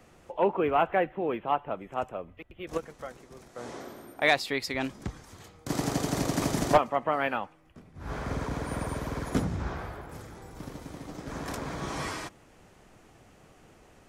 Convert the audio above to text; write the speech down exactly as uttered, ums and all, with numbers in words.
Oakley, last guy's pool. He's hot tub. He's hot tub. Keep looking front. Keep looking front. I got streaks again. Front, front, front right now.